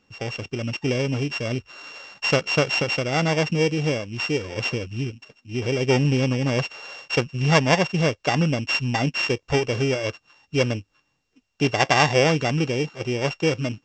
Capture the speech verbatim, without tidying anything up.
forsvarsspiller. Man skulle lave noget helt særligt. Så, så, så, så der er nok også noget af det her, vi ser jo også her, vi, vi er heller ikke unge mere, nogen af os. Så vi har nok også det her gammelmands mindset på, der hedder, at jamen, det var bare hårdere i gamle dage, og det er også det, at man